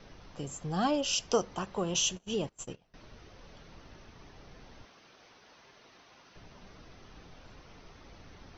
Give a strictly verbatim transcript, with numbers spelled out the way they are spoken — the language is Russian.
Ты знаешь, что такое Швеция?